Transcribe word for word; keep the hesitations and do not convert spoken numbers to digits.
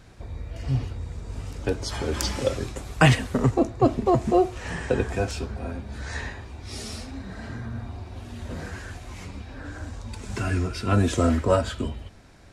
It's bedtime. I know. Better catch up, babe. Dave, that's Annie's land, Glasgow.